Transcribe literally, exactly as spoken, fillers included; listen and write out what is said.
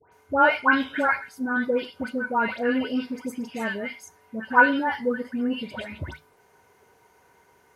While Amtrak's mandate to provide only intercity service, the Calumet was a commuter train.